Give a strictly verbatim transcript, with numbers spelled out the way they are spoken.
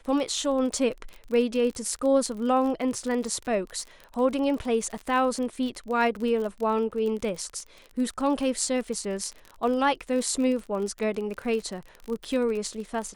From its shorn tip radiated scores of long and slender spokes, holding in place a thousand feet wide wheel of wound green discs, whose concave surfaces, unlike those smooth ones girding the crater, were curiously faceted.